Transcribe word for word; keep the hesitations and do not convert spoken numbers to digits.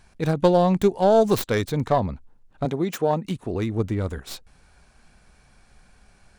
It had belonged to all the states in common, and to each one equally with the others.